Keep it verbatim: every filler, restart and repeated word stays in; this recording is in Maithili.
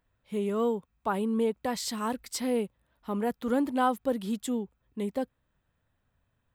हे यौ, पानिमे एकटा शार्क छै। हमरा तुरन्त नाव पर घीचू, नहि तँ